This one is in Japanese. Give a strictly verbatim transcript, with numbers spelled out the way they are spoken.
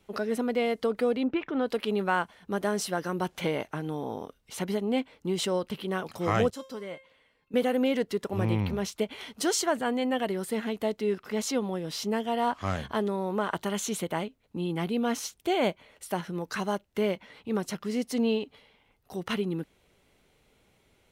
おかげさまで東京オリンピックの時には、まあ、男子は頑張ってあの久々にね入賞的なこう、はい、もうちょっとでメダル見えるっていうところまで行きまして、うん、女子は残念ながら予選敗退という悔しい思いをしながら、はい、あのまあ、新しい世代になりましてスタッフも変わって今着実にこうパリに向け